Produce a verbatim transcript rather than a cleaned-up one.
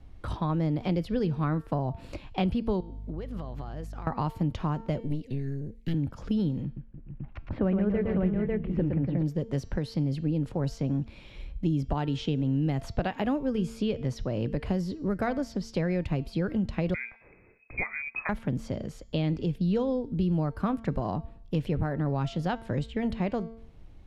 common and it's really harmful. And people with vulvas are often taught that we are unclean. So I know there so I know there are some concerns that this person is reinforcing these body shaming myths, but I, I don't really see it this way, because regardless of stereotypes, you're entitled to preferences. And if you'll be more comfortable if your partner washes up first, you're entitled